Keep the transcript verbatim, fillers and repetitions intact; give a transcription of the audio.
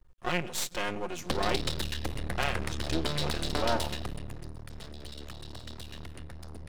I understand what is right and do what is wrong.